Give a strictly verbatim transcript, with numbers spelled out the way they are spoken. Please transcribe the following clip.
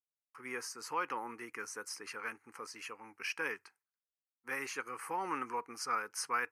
Wie ist es heute um die gesetzliche Rentenversicherung bestellt? Welche Reformen wurden seit